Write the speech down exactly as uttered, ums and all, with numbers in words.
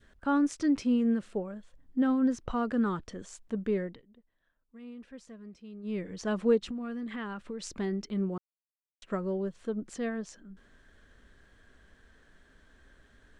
Constantine the Fourth, known as Pogonatus the Bearded, reigned for seventeen years, of which more than half were spent in one struggle with the Saracens.